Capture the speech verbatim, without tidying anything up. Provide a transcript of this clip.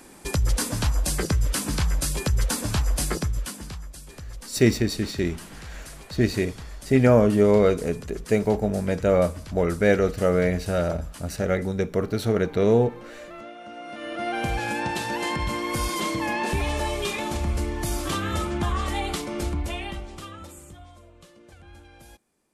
Sí, sí, sí, sí. Sí, sí. Sí, no, yo eh, te- tengo como meta volver otra vez a, a hacer algún deporte, sobre todo.